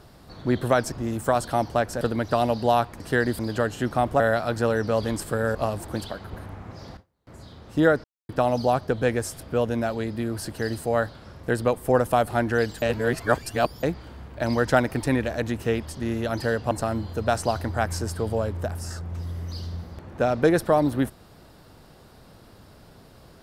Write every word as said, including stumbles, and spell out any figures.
We provide the Frost Complex for the McDonald Block, security from the George Drew Complex, our auxiliary buildings for of Queen's Park. Here at the McDonald Block, the biggest building that we do security for, there's about four to five hundred and we're trying to continue to educate the Ontario public on the best locking practices to avoid thefts. The biggest problems we've